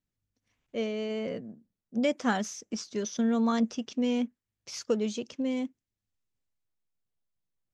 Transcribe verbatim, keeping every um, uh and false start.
Eee, ne tarz istiyorsun? Romantik mi, psikolojik mi?